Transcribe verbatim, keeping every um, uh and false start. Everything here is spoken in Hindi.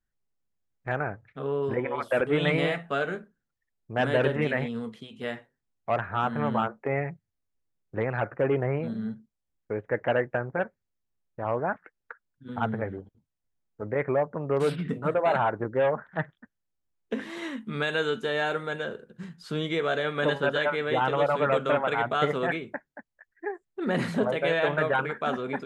है ना। लेकिन वो ओ, दर्जी सुई नहीं है है। पर मैं मैं दर्जी दर्जी नहीं। नहीं हूँ, ठीक है। और हाथ में हम्म। बांधते हैं, लेकिन हथकड़ी नहीं है। हम्म। तो इसका करेक्ट आंसर क्या होगा? हथकड़ी। हम्म। तो देख लो, अब तुम दो दो दो दो बार हार चुके हो। मैंने सोचा यार, मैंने सुई के बारे में मैंने तुमने तो सोचा यार कि भाई चलो जानवरों को सुई तो डॉक्टर डॉक्टर के बनाते पास हैं। होगी। मैंने सोचा कि बताइए, यार तुमने डॉक्टर जान के पास होगी